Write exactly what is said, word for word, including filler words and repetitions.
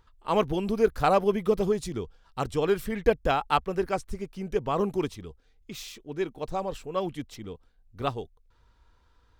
আমার বন্ধুদের খারাপ অভিজ্ঞতা হয়েছিল আর জলের ফিল্টারটা আপনাদের কাছ থেকে কিনতে বারণ করেছিল। ইশ্, ওদের কথা আমার শোনা উচিত ছিল। গ্রাহক